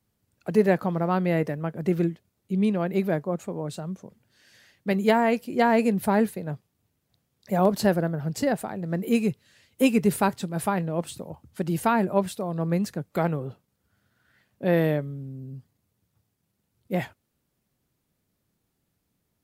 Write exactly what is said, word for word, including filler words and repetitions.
Og det der kommer der meget mere i Danmark, og det vil i mine øjne ikke være godt for vores samfund. Men jeg er ikke, jeg er ikke en fejlfinder. Jeg er optaget af, hvordan man håndterer fejlene, men ikke, ikke det faktum, at fejlene opstår. Fordi fejl opstår, når mennesker gør noget. Øhm, ja.